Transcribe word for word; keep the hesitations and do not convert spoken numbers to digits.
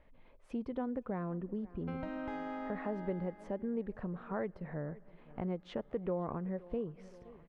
seated on the ground weeping. Her husband had suddenly become hard to her and had shut the door on her face.